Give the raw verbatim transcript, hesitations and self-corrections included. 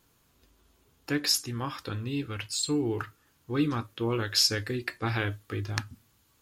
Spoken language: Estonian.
Teksti maht on niivõrd suur, võimatu oleks see kõik pähe õppida.